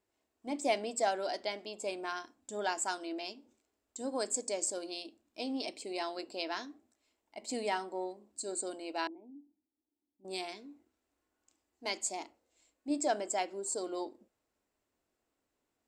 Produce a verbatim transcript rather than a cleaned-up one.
Nếp chè mi chào rồi ở trên pi chè mà đô là sao nè mấy đô bộ chết để số nhỉ anh nhỉ phiêu yang với kẻ bá phiêu yang cô cho số nè bà nhàng mẹ chè mi chào mẹ chạy phụ solo